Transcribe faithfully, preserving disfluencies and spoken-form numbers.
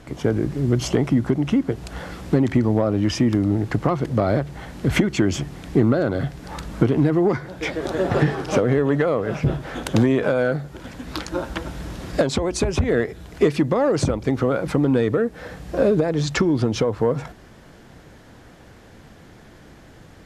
It said it would stink, you couldn't keep it. Many people wanted, you see, to, to profit by it, futures in manna, but it never worked. So here we go. It's the, uh, and so it says here, if you borrow something from a, from a neighbor, uh, that is tools and so forth,